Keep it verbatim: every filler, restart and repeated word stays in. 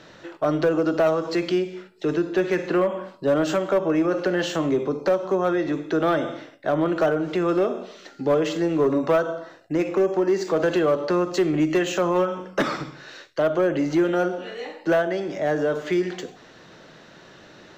অন্তর্গততা হচ্ছে কি, চতুর্থ ক্ষেত্র জনসংখ্যা পরিবর্তনের সঙ্গে প্রত্যক্ষভাবে যুক্ত নয়, এমন কারণটি হলো বয়স লিঙ্গ অনুপাত। নেক্রোপলিস কথাটির অর্থ হচ্ছে মৃতের শহর। তারপরে regional planning as a field